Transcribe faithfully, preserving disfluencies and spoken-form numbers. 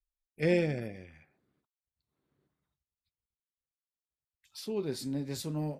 ええ。そうですね。で、その、